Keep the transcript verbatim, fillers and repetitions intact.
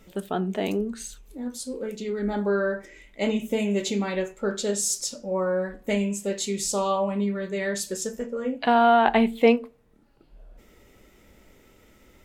the fun things. Absolutely. Do you remember anything that you might have purchased or things that you saw when you were there specifically? Uh, I think